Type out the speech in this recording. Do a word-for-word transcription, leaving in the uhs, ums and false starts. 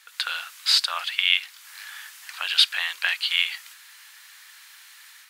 But uh, the start here, if I just pan back here,